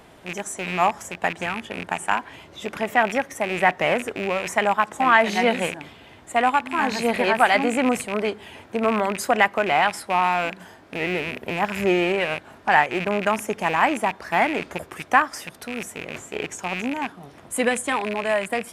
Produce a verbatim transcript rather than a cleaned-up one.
Dire c'est mort, c'est pas bien, j'aime pas ça. Je préfère dire que ça les apaise ou euh, ça leur apprend ça à gérer. Ça leur apprend à gérer voilà, des émotions, des, des moments, soit de la colère, soit euh, énervé. Euh, voilà. Et donc dans ces cas-là, ils apprennent et pour plus tard surtout, c'est extraordinaire. Sébastien, on demandait à Estelle